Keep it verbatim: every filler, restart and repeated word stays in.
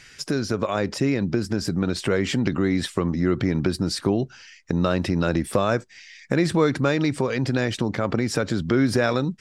Masters of I T and Business Administration degrees from European Business School in nineteen ninety-five. And he's worked mainly for international companies such as Booz Allen,